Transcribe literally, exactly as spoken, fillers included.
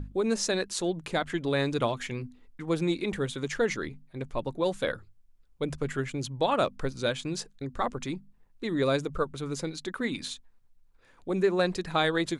When the Senate sold captured land at auction, it was in the interest of the Treasury and of public welfare. When the patricians bought up possessions and property, they realized the purpose of the Senate's decrees. When they lent at high rates of